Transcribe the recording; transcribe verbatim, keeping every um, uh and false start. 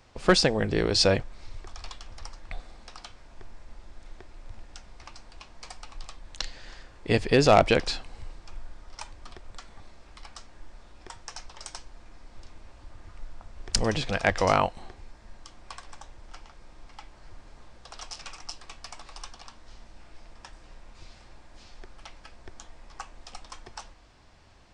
first thing we're going to do is say if isObject we're just going to echo out